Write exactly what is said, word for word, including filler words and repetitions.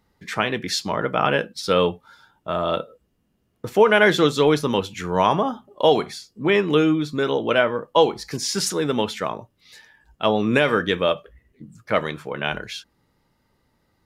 trying to be smart about it. So uh, the 49ers was always the most drama, always. Win, lose, middle, whatever, always. Consistently the most drama. I will never give up covering the 49ers.